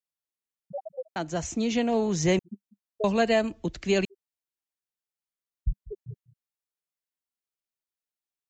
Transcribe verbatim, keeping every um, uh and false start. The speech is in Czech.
nad zasněženou zemí pohledem utkvělý.